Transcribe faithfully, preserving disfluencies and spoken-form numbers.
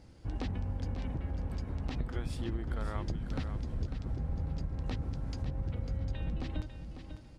Красивый корабль, корабль.